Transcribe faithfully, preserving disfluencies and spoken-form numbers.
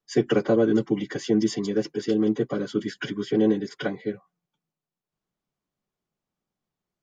Se trataba de una publicación diseñada especialmente para su distribución en el extranjero.